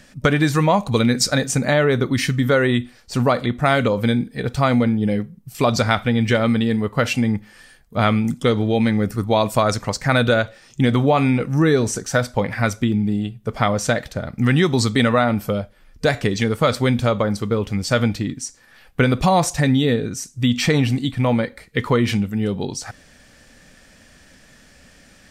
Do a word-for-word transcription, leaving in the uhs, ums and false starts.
But it is remarkable, and it's and it's an area that we should be very sort of rightly proud of. And in, at a time when, you know, floods are happening in Germany and we're questioning um, global warming with, with wildfires across Canada, you know, the one real success point has been the the power sector. And renewables have been around for decades. You know, the first wind turbines were built in the seventies. But in the past ten years, the change in the economic equation of renewables